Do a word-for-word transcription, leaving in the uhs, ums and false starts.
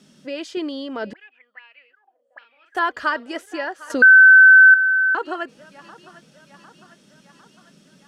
वेशिनी मधुरभण्डारे खाद्यस्य सु